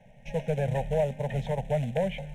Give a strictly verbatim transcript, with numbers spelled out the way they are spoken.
que derrotó al profesor Juan Bosch